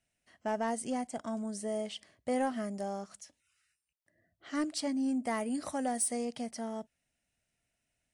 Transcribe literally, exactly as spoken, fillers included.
و وضعیت آموزش به راه انداخت. همچنین در این خلاصه کتاب